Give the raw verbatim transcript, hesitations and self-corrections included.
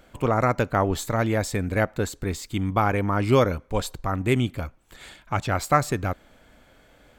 Totul arată că Australia se îndreaptă spre schimbare majoră post-pandemică. Aceasta se datorează